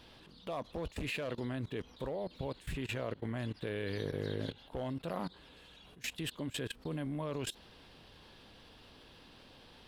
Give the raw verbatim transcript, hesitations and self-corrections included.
Da, pot fi și argumente pro, pot fi și argumente contra. Știți cum se spune, mărul